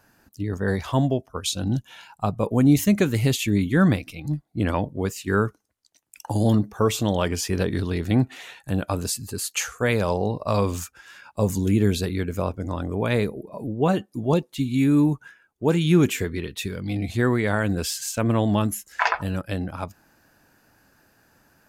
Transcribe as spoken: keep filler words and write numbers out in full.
You're a very humble person. Uh, but when you think of the history you're making, you know, with your own personal legacy that you're leaving and of this, this trail of, of leaders that you're developing along the way, what, what do you, what do you attribute it to? I mean, here we are in this seminal month and, and